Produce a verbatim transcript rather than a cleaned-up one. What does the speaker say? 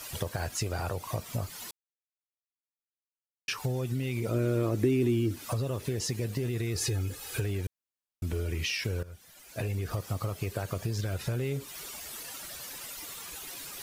adatok átszivároghatnak. És hogy még a déli, az Arab-félsziget déli részén lévőből is elindíthatnak rakétákat Izrael felé.